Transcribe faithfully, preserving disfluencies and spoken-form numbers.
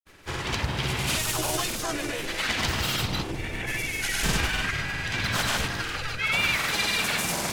Get away from me!